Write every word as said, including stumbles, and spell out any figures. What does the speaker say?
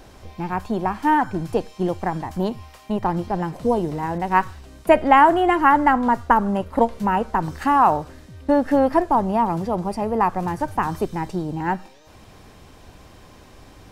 นะคะทีละ ห้าถึงเจ็ด กิโลกรัมแบบนี้นี่ตอนนี้กำลังคั่วอยู่แล้วนะคะเสร็จแล้วนี่นะคะนำมาตำในครกไม้ตำข้าวคือคือขั้นตอนนี้คุณผู้ชมเขาใช้เวลาประมาณสักสามสิบนาทีนะ